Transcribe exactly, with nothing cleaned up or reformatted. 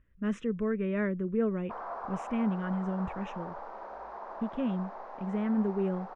Master Bourgaillard, the wheelwright, was standing on his own threshold. He came, examined the wheel,